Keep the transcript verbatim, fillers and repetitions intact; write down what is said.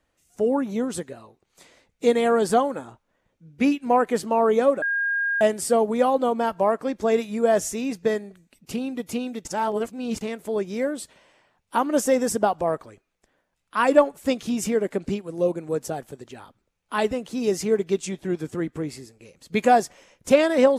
four years ago in Arizona, beat Marcus Mariota. And so we all know Matt Barkley played at U S C. He's been team to team to tile with me a handful of years. I'm going to say this about Barkley. I don't think he's here to compete with Logan Woodside for the job. I think he is here to get you through the three preseason games because Tannehill's